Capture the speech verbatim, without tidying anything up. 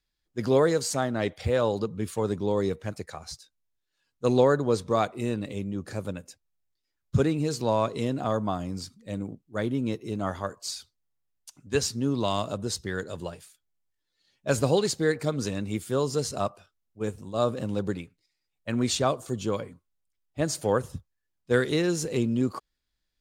The glory of Sinai paled before the glory of Pentecost. The Lord was brought in a new covenant, putting his law in our minds and writing it in our hearts. This new law of the Spirit of life. As the Holy Spirit comes in, he fills us up with love and liberty, and we shout for joy. Henceforth, there is a new